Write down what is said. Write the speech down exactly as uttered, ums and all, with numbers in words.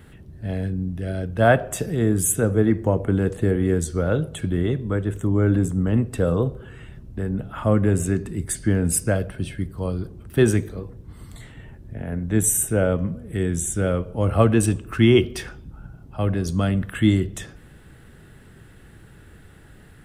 And uh, that is a very popular theory as well today. But if the world is mental, then how does it experience that which we call physical? And this um, is, uh, or how does it create? How does mind create?